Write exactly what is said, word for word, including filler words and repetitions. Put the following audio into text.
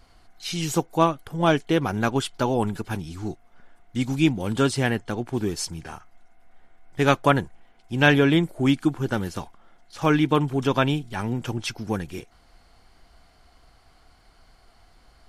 시주석과 통화할 때 만나고 싶다고 언급한 이후 미국이 먼저 제안했다고 보도했습니다. 백악관은 이날 열린 고위급 회담에서 설리번 보좌관이 양 정치국원에게